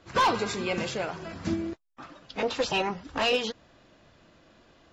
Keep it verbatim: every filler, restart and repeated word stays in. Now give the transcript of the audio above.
到就是一夜没睡了。Interesting. I usually